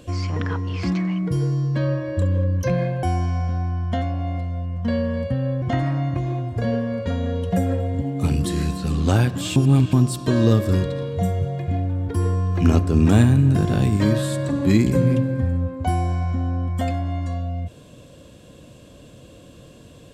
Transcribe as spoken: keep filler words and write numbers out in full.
He soon got used to it. Under the latch I'm once beloved, I'm not the man that I used to be.